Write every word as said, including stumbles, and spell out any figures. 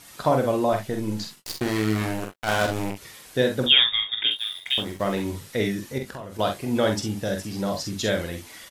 kind of are likened to um, the the running is it kind of like in nineteen thirties Nazi Germany.